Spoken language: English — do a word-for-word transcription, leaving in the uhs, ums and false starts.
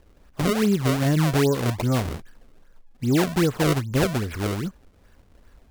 I'll leave the end door ajar. You won't be afraid of burglars, will you?